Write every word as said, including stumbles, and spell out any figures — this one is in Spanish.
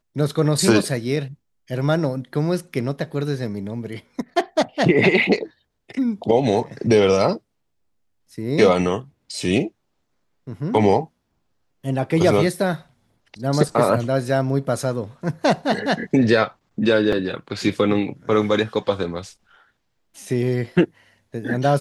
Nos Sí. conocimos ayer. Hermano, ¿cómo es que no te acuerdes de mi nombre? ¿Qué? ¿Cómo? ¿De verdad? ¿Qué Sí. va, no? ¿Sí? Ujú. ¿Cómo? En O aquella sea, fiesta. Nada sí, más que ah, andabas ya muy pasado. ya, ya, ya, ya. Pues sí, fueron, fueron varias copas de más. Sí. Andabas